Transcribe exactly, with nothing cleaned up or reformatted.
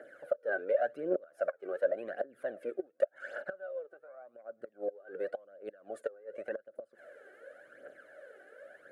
مئة وسبعة وثمانين ألفا في أوت. هذا وارتفع معدل البطالة إلى مستويات ثلاثة فاصلة